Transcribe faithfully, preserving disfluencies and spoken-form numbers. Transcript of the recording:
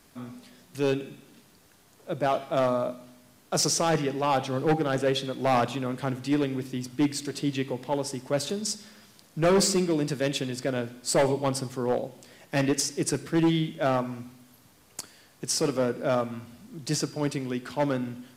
the, about uh, a society at large or an organization at large, you know, and kind of dealing with these big strategic or policy questions, no single intervention is going to solve it once and for all. And it's, it's a pretty, um, it's sort of a um, disappointingly common